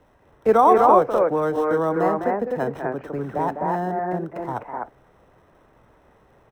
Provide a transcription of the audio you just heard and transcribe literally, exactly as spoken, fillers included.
It also explores the romantic potential between Batman and Cap.